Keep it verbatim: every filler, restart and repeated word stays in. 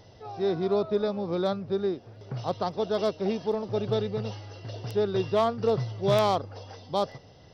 सी hero थिले मु villain थिली आ तांको जगह कहीं पूरण करि परिबेनी से लेजेंडर स्क्वायर बा